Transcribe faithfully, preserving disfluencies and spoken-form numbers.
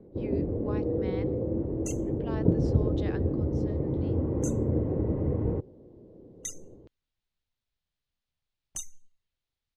"You, white man," replied the soldier unconcernedly.